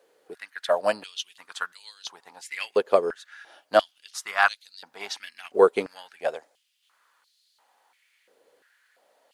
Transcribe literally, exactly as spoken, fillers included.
We think it's our windows, we think it's our doors, we think it's the outlet covers. No, it's the attic and the basement not working well together.